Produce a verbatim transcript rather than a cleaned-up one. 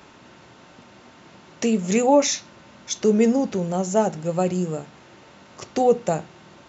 ты врешь что минуту назад говорила кто то